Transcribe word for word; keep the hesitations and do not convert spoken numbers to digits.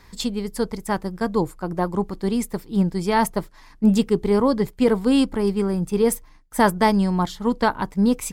тысяча девятьсот тридцатых годов, когда группа туристов и энтузиастов дикой природы впервые проявила интерес к созданию маршрута от Мексики